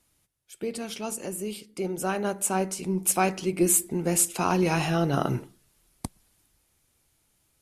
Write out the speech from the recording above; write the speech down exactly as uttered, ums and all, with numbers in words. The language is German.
Später schloss er sich dem seinerzeitigen Zweitligisten Westfalia Herne an.